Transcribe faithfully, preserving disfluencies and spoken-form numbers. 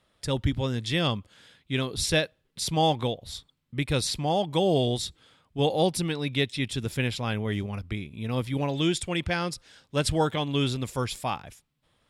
tell people in the gym, you know, set small goals, because small goals will ultimately get you to the finish line where you want to be. You know, if you want to lose twenty pounds, let's work on losing the first five.